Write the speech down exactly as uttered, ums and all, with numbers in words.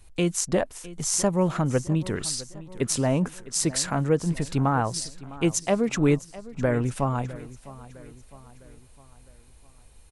Its depth is several hundred meters, its length six hundred fifty miles, its average width barely five.